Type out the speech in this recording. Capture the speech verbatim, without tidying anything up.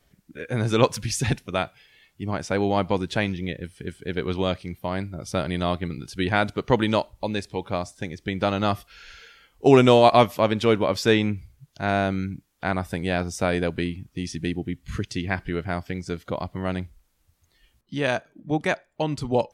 and there's a lot to be said for that. You might say, well, why bother changing it if, if if it was working fine? That's certainly an argument that to be had, but probably not on this podcast. I think it's been done enough. All in all, I've I've enjoyed what I've seen, um, and I think, yeah, as I say, they'll be the E C B will be pretty happy with how things have got up and running. Yeah, we'll get on to what